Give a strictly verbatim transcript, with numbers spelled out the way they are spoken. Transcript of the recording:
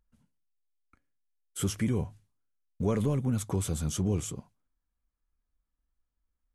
Suspiró, guardó algunas cosas en su bolso.